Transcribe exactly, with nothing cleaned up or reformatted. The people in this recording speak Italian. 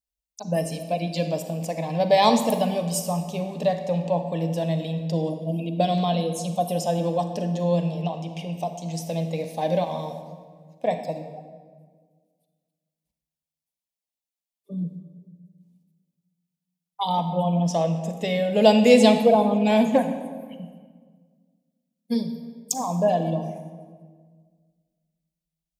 Vabbè, sì, Parigi è abbastanza grande. Vabbè, Amsterdam io ho visto anche Utrecht e un po' quelle zone lì intorno, quindi bene o male, sì, infatti lo sa tipo quattro giorni, no, di più infatti giustamente che fai, però, però è carino. Mm. Ah, buono, santo, te, l'olandese ancora non... Mm. Ah, bello.